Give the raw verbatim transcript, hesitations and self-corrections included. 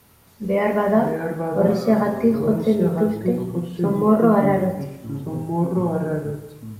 Beharbada, horrexegatik jotzen dituzte zomorro arrarotzak.